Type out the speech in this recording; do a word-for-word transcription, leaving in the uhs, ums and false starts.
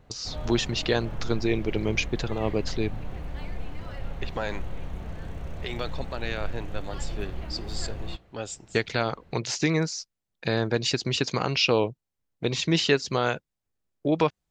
wo ich mich gern drin sehen würde in meinem späteren Arbeitsleben. Ich meine, irgendwann kommt man ja hin, wenn man es will. So ist es ja nicht, meistens. Ja klar, und das Ding ist, äh, wenn ich jetzt mich jetzt mal anschaue, wenn ich mich jetzt mal oberflächlich